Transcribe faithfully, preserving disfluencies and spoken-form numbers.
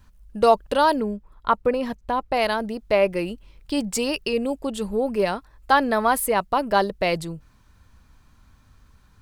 ਡਾਕਟਰਾਂ ਨੂੰ ਆਪਣੇ ਹੱਥਾਂ ਪੇਰਾਂ ਦੀ ਪੈ ਗਈ ਕੀ ਜੇ ਇਹਨੂੰ ਕੁੱਝ ਹੋ ਗਿਆ ਤਾਂ ਨਵਾਂ ਸਿਆਪਾ ਗਲ ਪੈ ਜੂ.